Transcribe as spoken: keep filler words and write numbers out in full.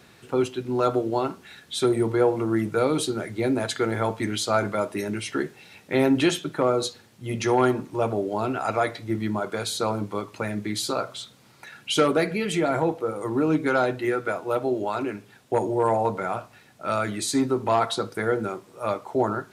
posted in level one, so you'll be able to read those, and again, that's going to help you decide about the industry. And just because you join level one, I'd like to give you my best-selling book, Plan B Sucks. So that gives you, I hope, a, a really good idea about level one and what we're all about. Uh, you see the box up there in the uh, corner.